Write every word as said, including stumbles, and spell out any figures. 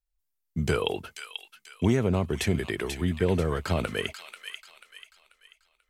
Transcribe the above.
Build. We have an opportunity to rebuild our economy.